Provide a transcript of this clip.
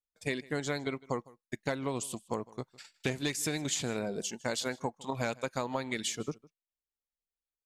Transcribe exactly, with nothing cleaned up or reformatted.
Tehlike önceden görüp korku, dikkatli olursun korku. Reflekslerin güçlenir herhalde çünkü karşıdan korktuğun hayatta kalman gelişiyordur.